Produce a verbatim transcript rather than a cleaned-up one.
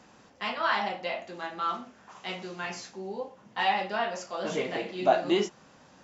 I know I have debt to my mum and to my school. I don't have a scholarship like you do